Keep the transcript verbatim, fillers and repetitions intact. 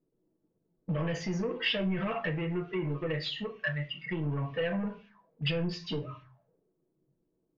Dans la saison, Shayera a développé une relation avec Green Lantern, John Stewart.